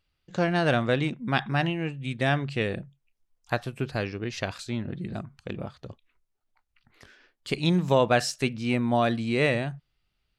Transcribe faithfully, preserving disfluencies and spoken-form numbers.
کاری ندارم، ولی من, من این رو دیدم که حتی تو تجربه شخصی این رو دیدم خیلی وقتا که این وابستگی مالیه